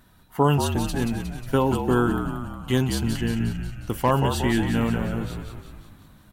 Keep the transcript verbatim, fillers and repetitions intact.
For instance, in Felsberg, Gensingen, the pharmacy is known as